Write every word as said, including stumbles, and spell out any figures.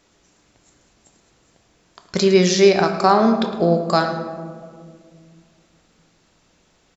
привяжи аккаунт окко